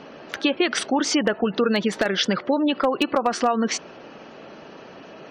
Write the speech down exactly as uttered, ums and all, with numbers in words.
В Киеве экскурсии до культурно-гістарычных помнікаў и православных